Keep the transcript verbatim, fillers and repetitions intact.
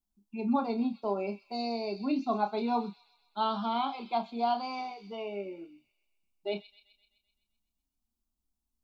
que es morenito, este Wilson, apellido, ajá, el que hacía de, de, de